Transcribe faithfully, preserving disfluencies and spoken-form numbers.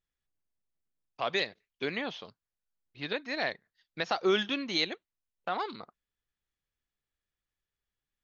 Tabii dönüyorsun. Bir de direkt. Mesela öldün diyelim. Tamam mı?